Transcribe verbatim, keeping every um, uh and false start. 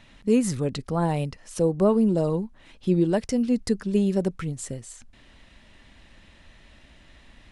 These were declined, so bowing low, he reluctantly took leave of the princess.